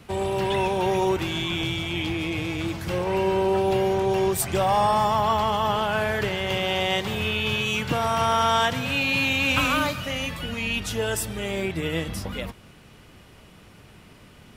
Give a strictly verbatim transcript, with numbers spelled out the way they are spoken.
Holy Coast Guard, anybody? I think we just made it. Okay.